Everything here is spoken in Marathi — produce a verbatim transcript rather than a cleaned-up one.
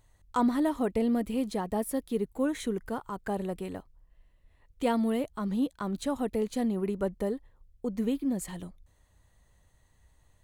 आम्हाला हॉटेलमध्ये जादाचं किरकोळ शुल्क आकारलं गेलं, त्यामुळे आम्ही आमच्या हॉटेलच्या निवडीबद्दल उद्विग्न झालो.